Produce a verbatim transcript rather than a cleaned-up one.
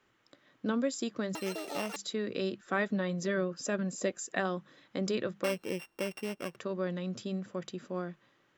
Number sequence is S two eight five nine zero seven six L and date of birth is thirtieth October nineteen forty-four.